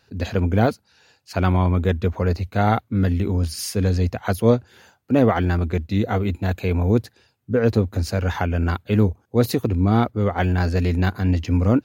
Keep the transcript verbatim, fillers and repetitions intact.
ድሕሪ ምግላጽ ሰላማዊ መገዲ ፖለቲካ መሊኡ ስለ ዘይተዓጽወ ብናይ ባዕልና መገዲ ኣብ ኢድና ከይመውት ብዕቱብ ክንሰርሕ ኣለና ኢሉ ወሲኹ ድማ ብባዕልና ዘሊልና እንጅምሮን